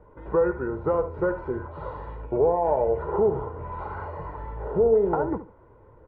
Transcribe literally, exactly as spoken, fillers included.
Baby, is that sexy? Wow. Whew. Whew.